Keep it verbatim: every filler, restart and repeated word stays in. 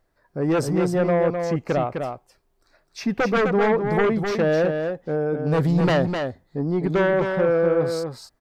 je změněno třikrát. Či to byl dvojče, nevíme. Nikdo